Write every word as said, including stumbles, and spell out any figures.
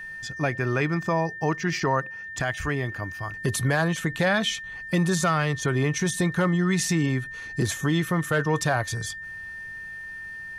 like the Lebenthal Ultra Short Tax-Free Income Fund. It's managed for cash and designed so the interest income you receive is free from federal taxes.